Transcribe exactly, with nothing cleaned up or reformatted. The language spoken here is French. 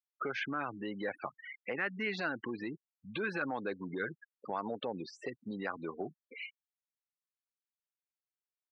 cauchemar des GAFA. Elle a déjà imposé deux amendes à Google pour un montant de sept milliards d'euros.